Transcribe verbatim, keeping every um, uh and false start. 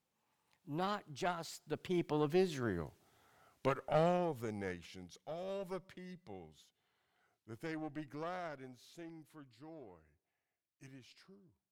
Not just the people of Israel, but all the nations, all the peoples, that they will be glad and sing for joy. It is true.